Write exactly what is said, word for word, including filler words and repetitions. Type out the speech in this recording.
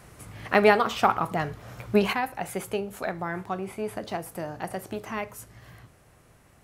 And we are not short of them. We have existing food environment policies such as the S S B tax,